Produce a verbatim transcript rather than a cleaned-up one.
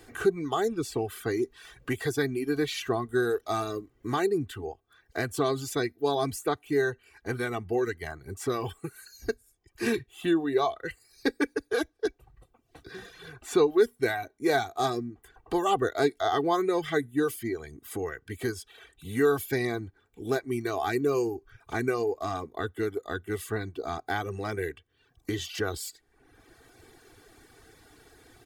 couldn't mine the sulfate because I needed a stronger uh, mining tool. And so I was just like, well, I'm stuck here, and then I'm bored again. And so here we are. So with that, yeah. Um, but Robert, I, I want to know how you're feeling for it, because you're a fan. Let me know. I know, I know, um, our good, our good friend, uh, Adam Leonard is just